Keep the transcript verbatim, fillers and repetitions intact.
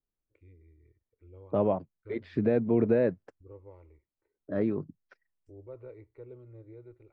اوكي، اللي هو طبعا عندك. اتش داد بورداد. برافو عليك. ايوه. وبدأ يتكلم ان ريادة